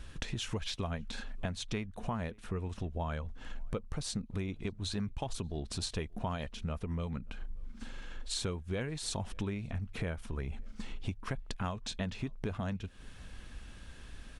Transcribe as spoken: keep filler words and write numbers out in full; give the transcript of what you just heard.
his rushlight and stayed quiet for a little while, but presently it was impossible to stay quiet another moment. So very softly and carefully he crept out and hid behind a